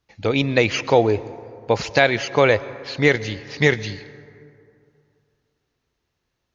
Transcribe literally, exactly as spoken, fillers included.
Do innej szkoły, bo w starej szkole śmierdzi, śmierdzi.